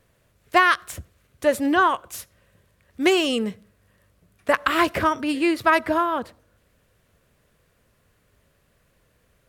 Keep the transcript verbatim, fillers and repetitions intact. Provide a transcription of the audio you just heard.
That does not mean that I can't be used by God.